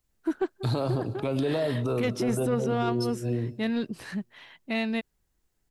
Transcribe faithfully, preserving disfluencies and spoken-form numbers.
¿Cuál de las dos? Qué ¿Cuál de las chistoso dos? ambos. Sí. En el, en